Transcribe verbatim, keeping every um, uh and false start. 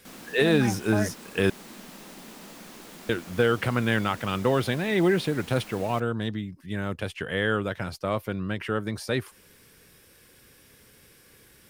is is is they're coming there knocking on doors saying, hey, we're just here to test your water, maybe, you know, test your air, that kind of stuff, and make sure everything's safe.